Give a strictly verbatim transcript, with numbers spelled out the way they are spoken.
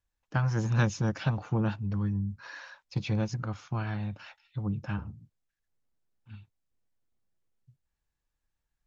当时真的是看哭了很多人，就觉得这个父爱太太伟大了。嗯